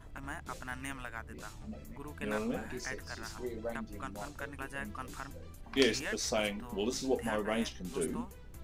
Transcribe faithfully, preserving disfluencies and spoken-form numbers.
मैं अपना नेम लगा देता हूँ, गुरु के नाम में ऐड कर रहा हूँ। तब कंफर्म करने के लिए confirm. Yes, the saying, well, this is what my range can do.